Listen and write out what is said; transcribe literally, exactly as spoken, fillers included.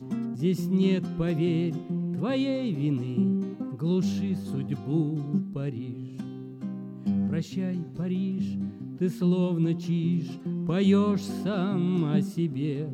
Здесь нет, поверь, твоей вины, глуши судьбу, Париж. Прощай, Париж, ты словно чиж, поешь сам о себе.